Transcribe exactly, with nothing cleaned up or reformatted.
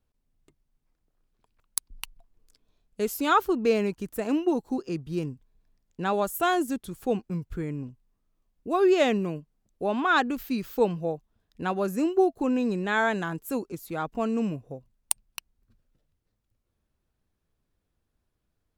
Asuafo baanu kita mbuukuu ebien, na wɔsan dze to fam mprenu. Wowiee no, wɔmaa do fii fam hɔ na wɔdze mbuukuu no nyinara nantew esuapɔn no mu hɔ.